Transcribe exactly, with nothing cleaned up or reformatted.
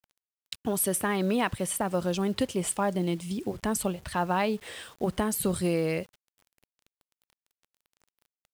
on se sent aimé, après ça, ça va rejoindre toutes les sphères de notre vie, autant sur le travail, autant sur... Euh,